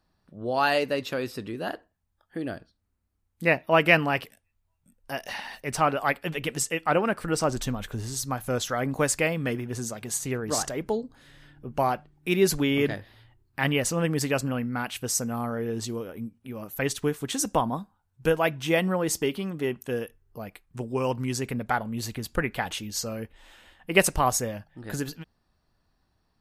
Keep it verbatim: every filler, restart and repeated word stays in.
Why they chose to do that, who knows? Yeah, well, again, like, uh, it's hard to, like, I don't want to criticize it too much because this is my first Dragon Quest game. Maybe this is like a series right. staple, but it is weird. Okay. And yeah, some of the music doesn't really match the scenarios you are, you are faced with, which is a bummer. But like, generally speaking, the, the, like, the world music and the battle music is pretty catchy, so it gets a pass there. Because okay.